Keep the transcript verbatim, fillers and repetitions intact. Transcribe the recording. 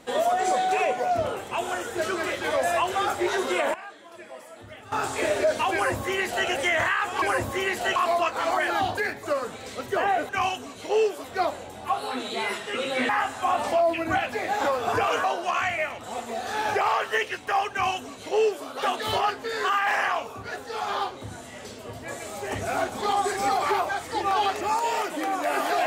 Hey, I want to see you get. I want to see you get half. I want to see this nigga get half. I want to see this nigga fucking rip. Let's go. Hey, no, who? Let's go. I want to see this nigga get half my fucking rip. Y'all know who I am. Y'all niggas don't know who the fuck I am. Let's go. Let's go. Let's go. Let's go. Let's go.